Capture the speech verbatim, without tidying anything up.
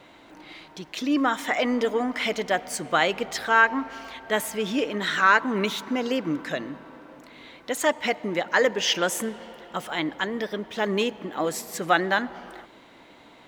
Die Klimaveränderung hätte dazu beigetragen, dass wir hier in Hagen nicht mehr leben können. Deshalb hätten wir alle beschlossen, auf einen anderen Planeten auszuwandern